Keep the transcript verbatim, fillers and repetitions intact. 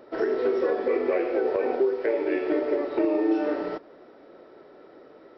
Princess of the night will hunt for candy to consume.